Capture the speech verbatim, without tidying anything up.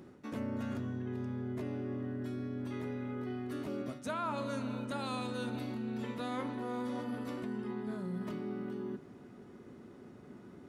My darling, darling, darling.